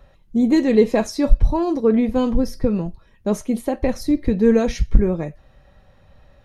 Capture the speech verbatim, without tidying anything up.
L'idée de les faire surprendre lui vint brusquement, lorsqu'il s'aperçut que Deloche pleurait.